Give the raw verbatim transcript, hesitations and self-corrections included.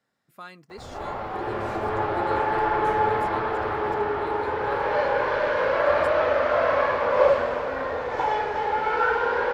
Find this show on the